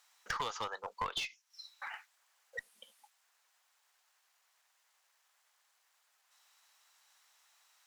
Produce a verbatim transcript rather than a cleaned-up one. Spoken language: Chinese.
特色的那种歌曲。